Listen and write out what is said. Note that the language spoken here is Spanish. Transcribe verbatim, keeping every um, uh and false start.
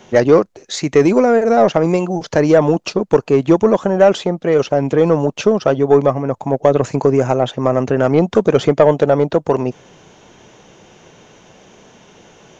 Ya yo, si te digo la verdad, o sea, a mí me gustaría mucho, porque yo por lo general siempre, o sea, entreno mucho, o sea, yo voy más o menos como cuatro o cinco días a la semana a entrenamiento, pero siempre hago entrenamiento por mi